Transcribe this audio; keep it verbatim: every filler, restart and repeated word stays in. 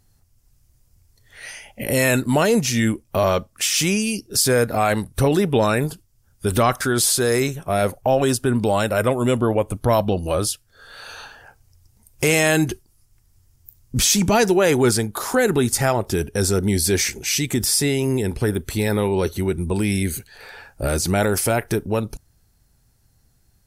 And mind you, uh, she said, I'm totally blind. The doctors say I've always been blind. I don't remember what the problem was. And she, by the way, was incredibly talented as a musician. She could sing and play the piano like you wouldn't believe. Uh, as a matter of fact, at one point,